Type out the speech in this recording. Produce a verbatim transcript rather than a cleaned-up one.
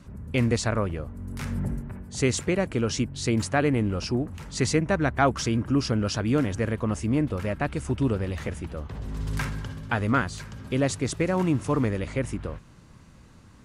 En desarrollo. Se espera que los I P se instalen en los U sesenta Black Hawks e incluso en los aviones de reconocimiento de ataque futuro del ejército. Además, el A S C espera un informe del ejército